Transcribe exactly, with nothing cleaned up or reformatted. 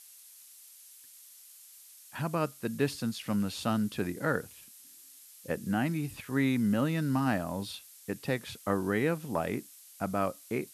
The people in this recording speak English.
How about the distance from the sun to the Earth? At ninety-three million miles, it takes a ray of light about eight